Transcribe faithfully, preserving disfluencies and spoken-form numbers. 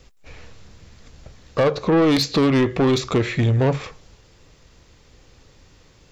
открой историю поиска фильмов